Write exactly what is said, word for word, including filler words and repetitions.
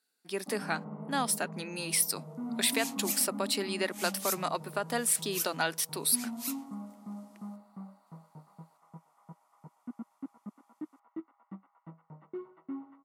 Giertycha na ostatnim miejscu, oświadczył w Sopocie lider Platformy Obywatelskiej Donald Tusk.